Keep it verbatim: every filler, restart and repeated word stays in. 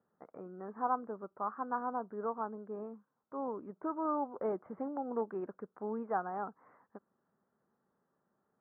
있는 사람들부터 하나하나 늘어가는 게 또 유튜브의 재생 목록이 이렇게 보이잖아요.